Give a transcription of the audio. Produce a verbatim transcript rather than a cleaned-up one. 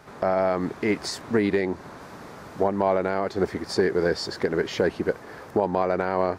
um, it's reading one mile an hour. I don't know if you could see it with this, it's getting a bit shaky, but one mile an hour,